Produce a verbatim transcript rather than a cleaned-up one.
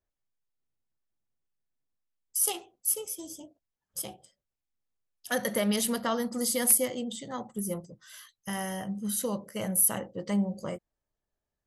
Sim, sim, sim, sim. Sim. Até mesmo a tal inteligência emocional, por exemplo. Ah, uma pessoa que é necessário, eu tenho um colega